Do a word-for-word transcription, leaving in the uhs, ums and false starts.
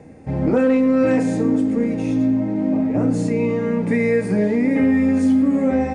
Learning lessons preached by unseen peers that is forever.